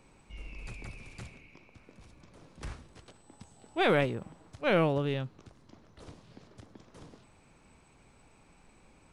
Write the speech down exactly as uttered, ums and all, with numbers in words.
Where are you? Where are all of you?